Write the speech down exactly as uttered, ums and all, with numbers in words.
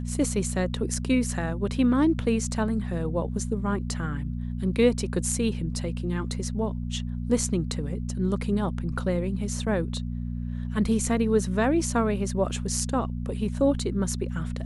Sissy said to excuse her, would he mind please telling her what was the right time, and Gertie could see him taking out his watch, listening to it and looking up and clearing his throat. And he said he was very sorry his watch was stopped, but he thought it must be after